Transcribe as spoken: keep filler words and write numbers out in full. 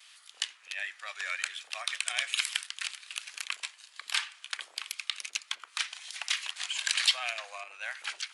Yeah, you probably ought to use a pocket knife. Push the file out of there.